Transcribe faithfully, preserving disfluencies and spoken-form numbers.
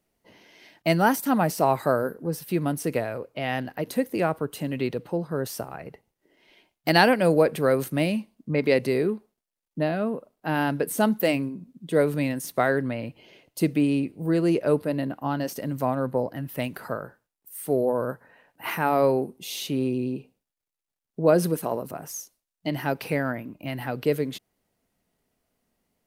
And last time I saw her was a few months ago, and I took the opportunity to pull her aside. And I don't know what drove me. Maybe I do know, um, but something drove me and inspired me to be really open and honest and vulnerable and thank her for how she was with all of us and how caring and how giving she